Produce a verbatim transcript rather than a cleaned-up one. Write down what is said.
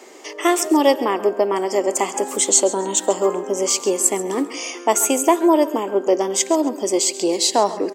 هفت مورد مربوط به مناطق تحت پوشش دانشگاه علوم پزشکی سمنان و سیزده مورد مربوط به دانشگاه علوم پزشکی شاهرود.